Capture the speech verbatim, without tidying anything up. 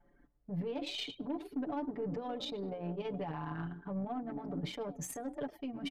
ויש גוף מאוד גדול של ידע, המון המון דרשות, עשרת אלפים